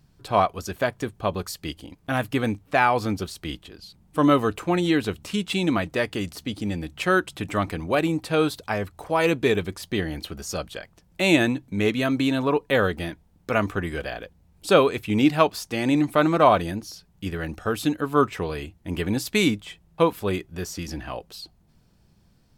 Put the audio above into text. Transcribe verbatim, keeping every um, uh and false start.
taught was effective public speaking, and I've given thousands of speeches. From over twenty years of teaching and my decade speaking in the church to drunken wedding toast, I have quite a bit of experience with the subject. And maybe I'm being a little arrogant, but I'm pretty good at it. So if you need help standing in front of an audience, either in person or virtually, and giving a speech, hopefully this season helps.